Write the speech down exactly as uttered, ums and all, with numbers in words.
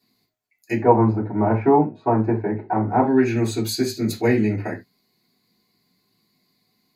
It governs the commercial, scientific and aboriginal subsistence whaling practices.